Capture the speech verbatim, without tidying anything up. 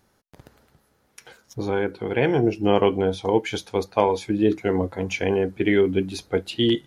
За это время международное сообщество стало свидетелем окончания периода деспотии